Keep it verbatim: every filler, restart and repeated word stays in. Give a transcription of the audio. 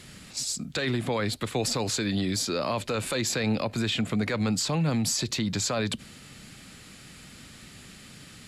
Daily Voice before Seoul City News. After facing opposition from the government, Songnam City decided to